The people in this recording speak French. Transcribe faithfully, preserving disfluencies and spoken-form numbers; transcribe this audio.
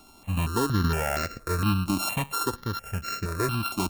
La loi de l'art est l'une des cinq circonscriptions législatives